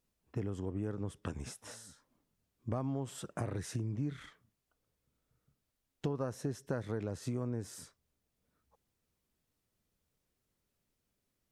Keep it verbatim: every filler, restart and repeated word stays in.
de los gobiernos panistas. Vamos a rescindir todas estas relaciones